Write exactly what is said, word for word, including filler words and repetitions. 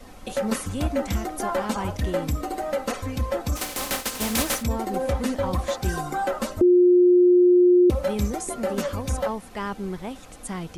Ich muss jeden Tag zur Arbeit gehen. Er muss morgen früh aufstehen. Wir müssen die Hausaufgaben rechtzeitig